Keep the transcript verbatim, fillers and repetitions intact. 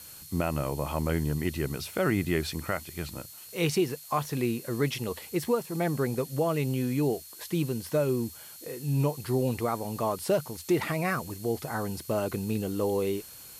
manner or the harmonium idiom. It's very idiosyncratic, isn't it? It is utterly original. It's worth remembering that while in New York, Stevens, though not drawn to avant-garde circles, did hang out with Walter Arensberg and Mina Loy.